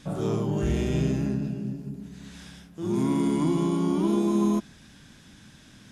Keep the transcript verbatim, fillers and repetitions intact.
The wind. Ooh.